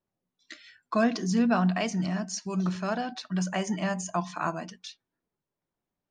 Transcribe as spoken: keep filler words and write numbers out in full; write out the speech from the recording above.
Gold, Silber und Eisenerz wurden gefördert und das Eisenerz auch verarbeitet.